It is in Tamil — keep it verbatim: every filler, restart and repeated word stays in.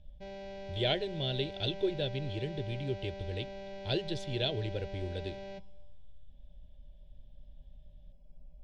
வியாழன் மாலை அல் கொய்தாவின் இரண்டு வீடியோ டேப்புகளை அல் ஜசீரா ஒளிபரப்பியுள்ளது.